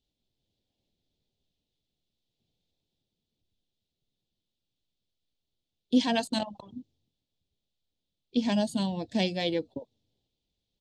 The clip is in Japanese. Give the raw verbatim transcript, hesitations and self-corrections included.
井原さんは、井原さんは海外旅行。